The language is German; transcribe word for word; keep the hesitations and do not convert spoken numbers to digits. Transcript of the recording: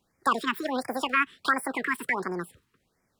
der die Finanzierung nicht gesichert war, kam es zum Konkurs des Bauunternehmens.